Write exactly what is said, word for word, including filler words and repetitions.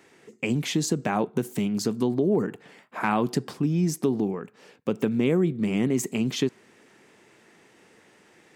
anxious about the things of the Lord, how to please the Lord. But the married man is anxious